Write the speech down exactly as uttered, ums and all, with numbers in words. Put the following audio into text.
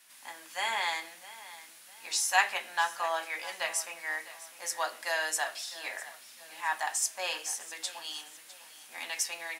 And then your second knuckle of your index finger is what goes up here. You have that space in between your index finger and